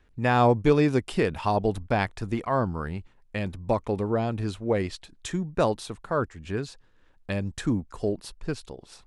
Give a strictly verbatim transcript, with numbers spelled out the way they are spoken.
Now Billy the Kid hobbled back to the armory and buckled around his waist two belts of cartridges and two Colt's pistols.